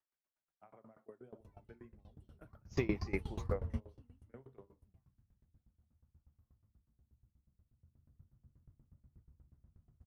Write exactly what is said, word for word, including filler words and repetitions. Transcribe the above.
Ah, me acuerdo de abundante limón. Sí, sí, justo. Pero me gustó.